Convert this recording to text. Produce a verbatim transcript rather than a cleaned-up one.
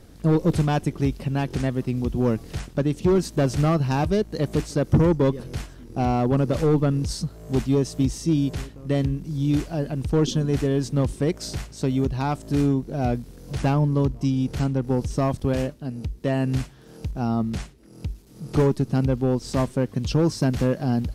it will automatically connect and everything would work. But if yours does not have it, if it's a ProBook, uh, one of the old ones with U S B C, then you uh, unfortunately there is no fix. So you would have to uh, download the Thunderbolt software and then um, go to Thunderbolt Software Control Center and